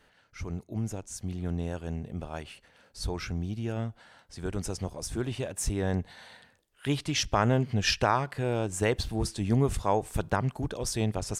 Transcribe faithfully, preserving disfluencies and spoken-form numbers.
schon Umsatzmillionärin im Bereich Social Media. Sie wird uns das noch ausführlicher erzählen. Richtig spannend, eine starke, selbstbewusste junge Frau, verdammt gut aussehend, was das